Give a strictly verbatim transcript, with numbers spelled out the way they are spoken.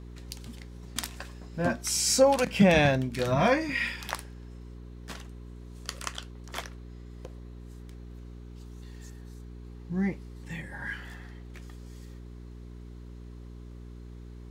that soda can guy. Right there.